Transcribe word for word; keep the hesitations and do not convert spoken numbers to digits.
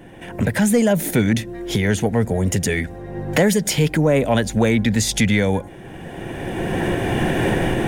And because they love food, here's what we're going to do. There's a takeaway on its way to the studio.